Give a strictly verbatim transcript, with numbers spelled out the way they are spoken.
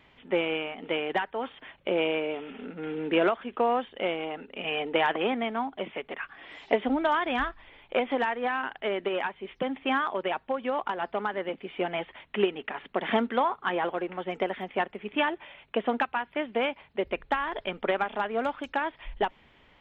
de, de datos eh, biológicos, eh, de A D N, ¿no?, etcétera. El segundo área es el área eh, de asistencia o de apoyo a la toma de decisiones clínicas. Por ejemplo, hay algoritmos de inteligencia artificial que son capaces de detectar en pruebas radiológicas la